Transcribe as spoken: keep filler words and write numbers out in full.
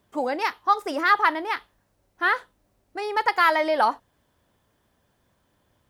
ถูกแล้วเนี่ยห้องสี่ห้าพันนะเนี่ยฮะไม่มีมาตรการอะไรเลยเหรอ